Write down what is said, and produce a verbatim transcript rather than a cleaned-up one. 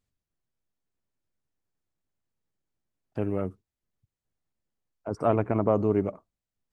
حلو قوي. اسالك انا بقى دوري بقى.